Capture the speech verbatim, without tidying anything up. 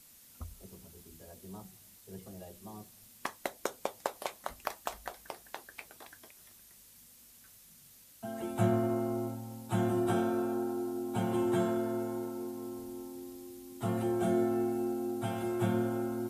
音させていただきます。よろしくお願いします。